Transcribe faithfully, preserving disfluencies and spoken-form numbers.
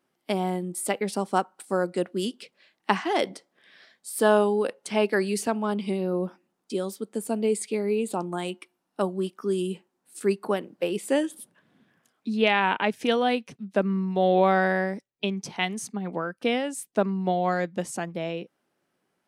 and set yourself up for a good week ahead. So, Tag, are you someone who deals with the Sunday Scaries on like a weekly frequent basis? Yeah, I feel like the more intense my work is, the more the Sunday